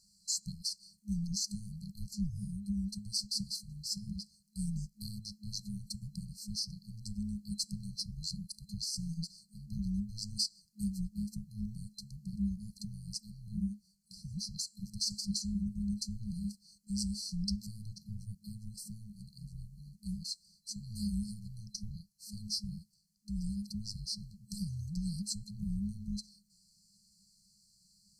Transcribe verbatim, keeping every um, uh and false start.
Space. Understand that if you are going to be successful in sales, any edge is going to be beneficial and giving you exponential results, because sales and building a business, every effort you make to be better and optimize and more conscious of the success you want to bring into your life is a huge advantage over every firm and everyone else. So now you have a new tool, Feng Shui. Do the optimization, download the apps, you can buy your numbers,